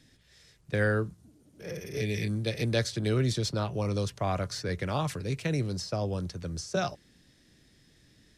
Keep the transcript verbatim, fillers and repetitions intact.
They're in, in, indexed annuity is just not one of those products they can offer. They can't even sell one to themselves.